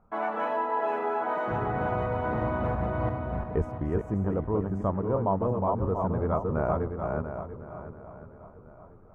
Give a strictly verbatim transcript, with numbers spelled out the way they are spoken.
S B S Sinhala programme සමග මම මාමුරසන විරත්න